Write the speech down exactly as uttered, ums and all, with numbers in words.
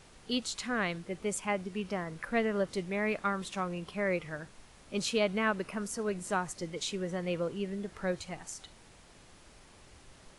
Each time that this had to be done, Coretta lifted Mary Armstrong and carried her, and she had now become so exhausted that she was unable even to protest.